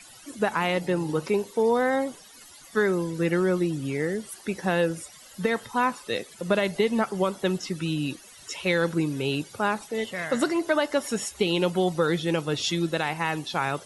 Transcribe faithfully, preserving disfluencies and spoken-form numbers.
that I had been looking for for literally years, because they're plastic, but I did not want them to be terribly made plastic. Sure. I was looking for like a sustainable version of a shoe that I had in childhood.